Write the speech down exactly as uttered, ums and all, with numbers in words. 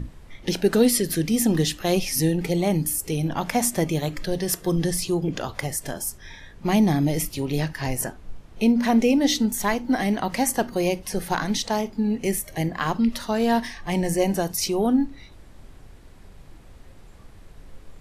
Ich begrüße zu diesem Gespräch Sönke Lenz, den Orchesterdirektor des Bundesjugendorchesters. Mein Name ist Julia Kaiser. In pandemischen Zeiten ein Orchesterprojekt zu veranstalten, ist ein Abenteuer, eine Sensation.